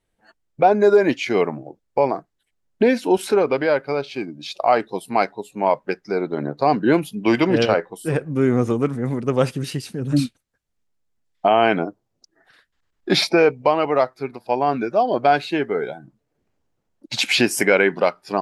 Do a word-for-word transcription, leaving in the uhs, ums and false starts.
Ben neden içiyorum oğlum falan. Neyse o sırada bir arkadaş şey dedi işte Aykos Maykos muhabbetleri dönüyor. Tamam biliyor musun? Duydun mu hiç Evet. Aykos'u? Duymaz olur muyum? Burada başka bir şey içmiyorlar. Aynen. İşte bana bıraktırdı falan dedi ama ben şey böyle hani hiçbir şey sigarayı bıraktıramam